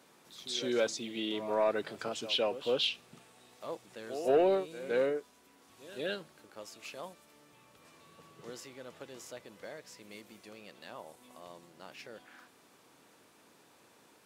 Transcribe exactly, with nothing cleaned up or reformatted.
two S C V Marauder concussive shell push. Oh, there's or the, there, yeah, yeah, concussive shell. Where's he gonna put his second barracks? He may be doing it now. Um, not sure.